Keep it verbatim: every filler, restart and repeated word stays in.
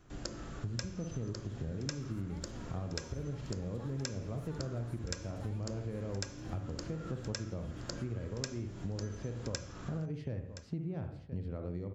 Zbytočne luxusné limuzíny alebo premrštené odmeny a zlaté padáky pre štátnych manažérov. Ako všetko s pocitom. Vyhraj voľby, môžeš všetko a navyše si viac než radový občan.